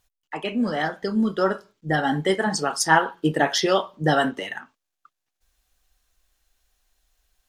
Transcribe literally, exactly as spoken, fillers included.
Aquest model té un motor davanter transversal i tracció davantera.